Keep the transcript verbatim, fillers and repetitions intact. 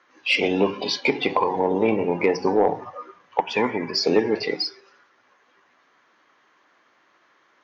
She looked skeptical while leaning against the wall, observing the celebrities.